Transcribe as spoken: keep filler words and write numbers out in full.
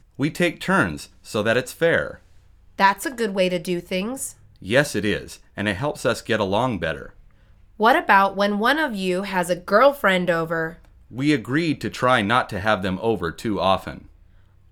We take turns so that it's fair. That's a good way to do things. Yes, it is, and it helps us get along better. What about when one of you has a girlfriend over? We agreed to try not to have them over too often.